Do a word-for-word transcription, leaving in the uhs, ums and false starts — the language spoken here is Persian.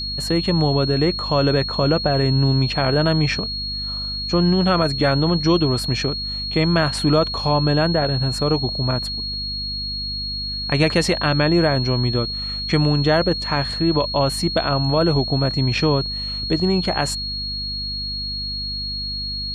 مثل که مبادله کالا به کالا برای نون می‌کردن هم میشد، چون نون هم از گندم و جو درست میشد که این محصولات کاملا در انحصار حکومت بود. اگر کسی عملی را انجام میداد که منجر به تخریب و آسیب به اموال حکومتی میشد، بدون اینکه از